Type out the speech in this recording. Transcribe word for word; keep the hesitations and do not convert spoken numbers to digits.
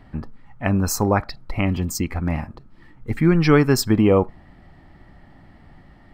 and the select tangency command. If you enjoy this video,